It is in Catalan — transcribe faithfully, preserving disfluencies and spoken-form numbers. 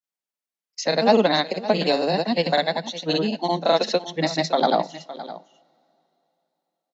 Serà durant aquest període que farà construir un dels seus primers palaus.